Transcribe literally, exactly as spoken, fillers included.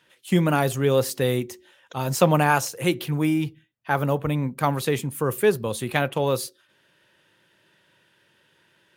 humanize real estate. Uh, and someone asked, hey, can we have an opening conversation for a F S B O? So you kind of told us